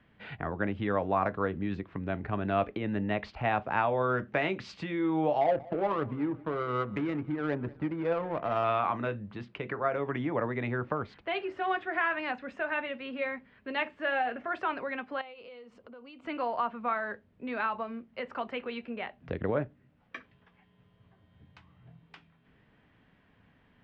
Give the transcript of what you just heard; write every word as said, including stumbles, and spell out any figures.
And we're going to hear a lot of great music from them coming up in the next half hour. Thanks to all four of you for being here in the studio. Uh, I'm going to just kick it right over to you. What are we going to hear first? Thank you so much for having us. We're so happy to be here. The next, uh, the first song that we're going to play is the lead single off of our new album. It's called Take What You Can Get. Take it away.